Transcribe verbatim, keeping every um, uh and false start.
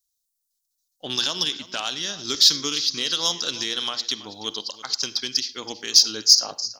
Onder andere Italië, Luxemburg, Nederland en Denemarken behoren tot de achtentwintig Europese lidstaten.